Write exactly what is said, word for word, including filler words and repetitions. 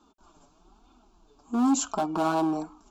мишка гамми